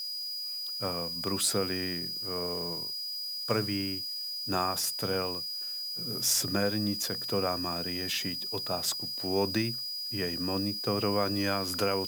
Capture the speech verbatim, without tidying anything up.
v Bruseli prvý nástrel smernice, ktorá má riešiť otázku pôdy, jej monitorovania, zdravotného